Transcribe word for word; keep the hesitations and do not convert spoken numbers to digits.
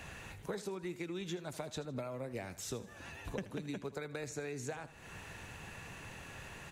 Questo vuol dire che Luigi ha una faccia da bravo ragazzo, quindi potrebbe essere esatto.